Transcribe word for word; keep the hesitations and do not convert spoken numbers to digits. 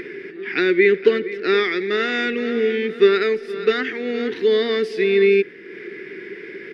حبطت أعمالهم فأصبحوا خاسرين.